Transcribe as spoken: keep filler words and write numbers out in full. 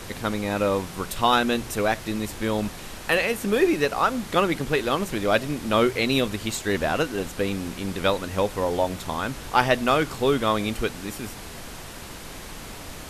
coming out of retirement to act in this film. And it's a movie that, I'm going to be completely honest with you, I didn't know any of the history about it, that it's been in development hell for a long time. I had no clue going into it that this is...